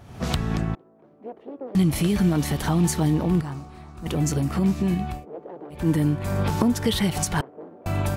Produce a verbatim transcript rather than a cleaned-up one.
Wir pflegen einen fairen und vertrauensvollen Umgang mit unseren Kunden, Mitarbeitenden und Geschäftspartnern.